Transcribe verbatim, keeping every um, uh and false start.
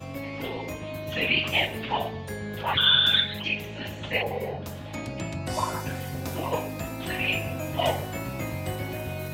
three and four, five, six, seven, one, two, three, four.